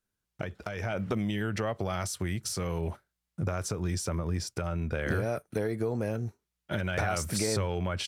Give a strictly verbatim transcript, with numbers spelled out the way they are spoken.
I, I had the mirror drop last week, so that's at least I'm at least done there. Yeah, there you go, man. And I Past have so much